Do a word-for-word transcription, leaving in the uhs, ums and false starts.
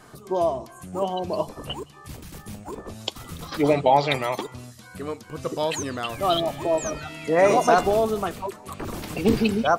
Ball. No homo. You want balls in your mouth? You want put the balls in your mouth? No, I don't want balls in my mouth. Yeah, I want my balls in my Pokemon. That